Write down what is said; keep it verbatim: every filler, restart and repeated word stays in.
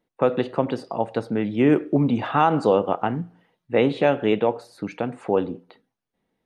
Folglich kommt es auf das Milieu um die Harnsäure an, welcher Redoxzustand vorliegt.